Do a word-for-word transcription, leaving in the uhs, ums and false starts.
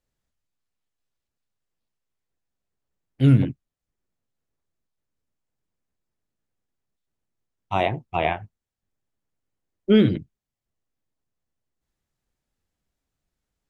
Ừ,好呀，好呀。嗯。